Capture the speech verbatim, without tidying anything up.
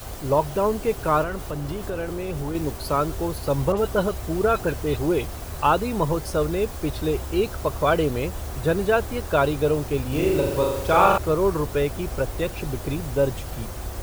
Lockdown के कारण पंजीकरण में हुए नुकसान को संभवतः पूरा करते हुए आदि महोत्सव ने पिछले एक पखवाड़े में जनजातीय कारीगरों के लिए लगभग चार करोड़ रुपए की प्रत्यक्ष बिक्री दर्ज की।